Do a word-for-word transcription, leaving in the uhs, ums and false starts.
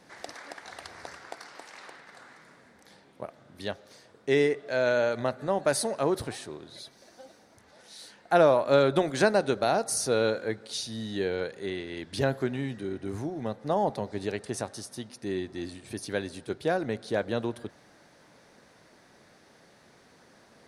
Voilà, bien. Et euh, maintenant, passons à autre chose. Alors, euh, donc, Jana Debatz, euh, qui euh, est bien connue de, de vous maintenant en tant que directrice artistique des, des festivals des Utopiales, mais qui a bien d'autres